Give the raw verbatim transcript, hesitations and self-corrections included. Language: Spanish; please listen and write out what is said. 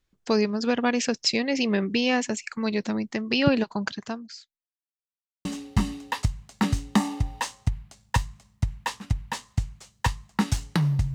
Podemos ver varias opciones y me envías, así como yo también te envío y lo concretamos.